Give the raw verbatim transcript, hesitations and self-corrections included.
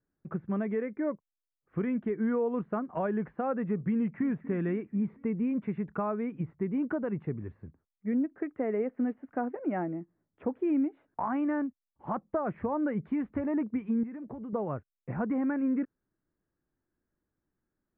kısmına gerek yok. Frink'e üye olursan aylık sadece bin iki yüz T L'ye istediğin çeşit kahveyi istediğin kadar içebilirsin. Günlük kırk T L'ye sınırsız kahve mi yani? Çok iyiymiş. Aynen. Hatta şu anda iki yüz T L'lik bir indirim kodu da var. E hadi hemen indir.